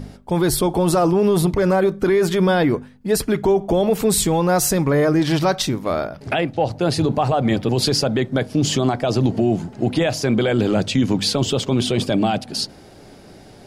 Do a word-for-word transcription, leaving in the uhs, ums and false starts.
conversou com os alunos no plenário três de maio e explicou como funciona a Assembleia Legislativa. A importância do parlamento, você saber como é que funciona a Casa do Povo, o que é a Assembleia Legislativa, o que são suas comissões temáticas.